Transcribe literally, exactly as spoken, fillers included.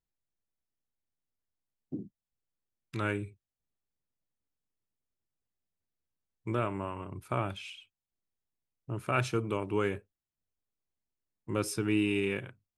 اي. لا، ما ما ينفعش. ما ينفعش يدوا عضوية. بس بي